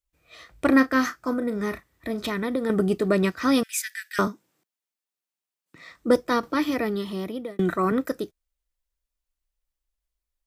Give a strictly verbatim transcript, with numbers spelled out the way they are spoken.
Pernahkah kau mendengar rencana dengan begitu banyak hal yang bisa gagal? Betapa herannya Harry dan Ron ketika